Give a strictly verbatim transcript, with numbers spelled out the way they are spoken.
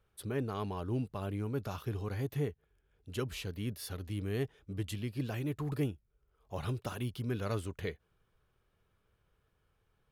میں نامعلوم پاریوں میں داخل ہو رہے تھے جب شدید سردی میں بجلی کی لائنیں ٹوٹ گئیں اور ہم تاریکی میں لرز اٹھے۔